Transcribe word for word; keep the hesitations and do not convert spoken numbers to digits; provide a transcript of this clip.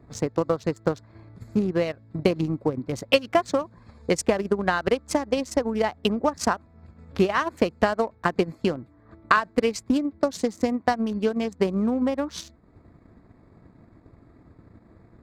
de todos estos ciberdelincuentes. El caso es que ha habido una brecha de seguridad en WhatsApp que ha afectado, atención, a trescientos sesenta millones de números